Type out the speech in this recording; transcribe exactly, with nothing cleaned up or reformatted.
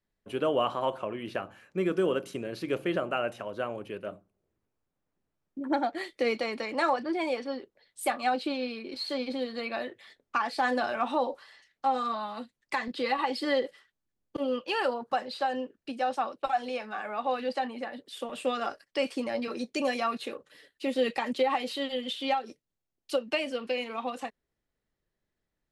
我觉得我要好好考虑一下，那个对我的体能是一个非常大的挑战，我觉得。对对对，那我之前也是想要去试一试这个爬山的，然后呃，感觉还是嗯，因为我本身比较少锻炼嘛，然后就像你想所说的，对体能有一定的要求，就是感觉还是需要准备准备，然后才